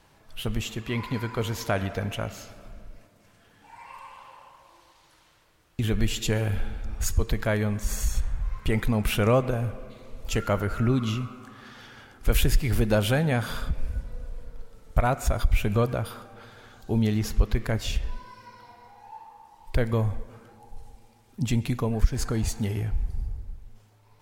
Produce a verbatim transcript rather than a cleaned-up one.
żebyście pięknie wykorzystali ten czas i żebyście, spotykając piękną przyrodę, ciekawych ludzi, we wszystkich wydarzeniach, pracach, przygodach umieli spotykać tego, dzięki komu wszystko istnieje.